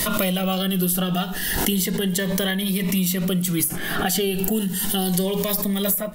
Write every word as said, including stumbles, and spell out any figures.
पहिला भाग आणि दुसरा भाग तीनशे पंच्याहत्तर आणि हे तीनशे पंचवीस असे एकूण जवळपास तुम्हाला सात